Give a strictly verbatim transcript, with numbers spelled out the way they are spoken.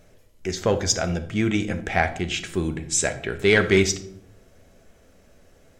is focused on the beauty and packaged food sector. They are based